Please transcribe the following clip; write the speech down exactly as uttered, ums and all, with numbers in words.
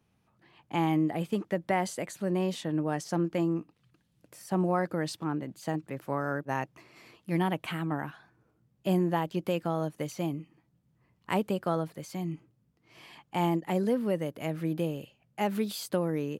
And I think the best explanation was something some war correspondent sent before, that you're not a camera, in that you take all of this in. I take all of this in. And I live with it every day. Every story